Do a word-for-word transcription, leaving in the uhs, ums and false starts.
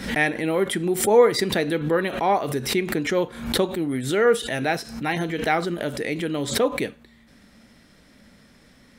And in order to move forward, it seems like they're burning all of the team control token reserves, and that's nine hundred thousand of the Angel Nodes token.